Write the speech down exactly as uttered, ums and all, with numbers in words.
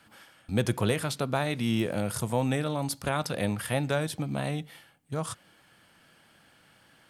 Met de collega's daarbij die uh, gewoon Nederlands praten en geen Duits met mij. Ja.